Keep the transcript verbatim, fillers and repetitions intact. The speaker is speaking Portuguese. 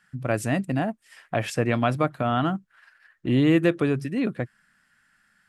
um presente, né? Acho que seria mais bacana. E depois eu te digo o que é